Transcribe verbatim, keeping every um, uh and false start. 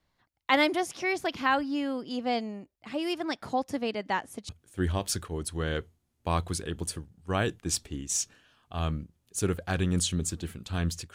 And I'm just curious, like how you even how you even like cultivated that situation. Three harpsichords, where Bach was able to write this piece, um, sort of adding instruments at different times to